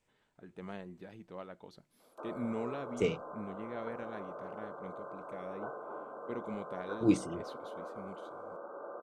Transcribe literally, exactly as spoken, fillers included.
al tema del jazz y toda la cosa. Que no la vi, Sí. no llegué a ver a la guitarra de pronto aplicada ahí, pero como tal, Uy, sí. eso, eso dice mucho.